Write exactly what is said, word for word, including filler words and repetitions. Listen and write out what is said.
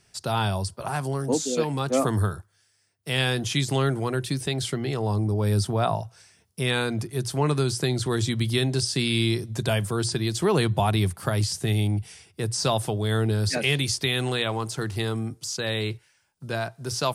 styles, but I've learned okay. so much yeah. from her. And she's learned one or two things from me along the way as well. And it's one of those things where as you begin to see the diversity, it's really a body of Christ thing. It's self-awareness. Yes. Andy Stanley, I once heard him say that the self